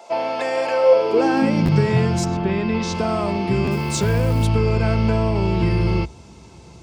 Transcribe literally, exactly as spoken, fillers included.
Ended up like this, finished on good terms, but I know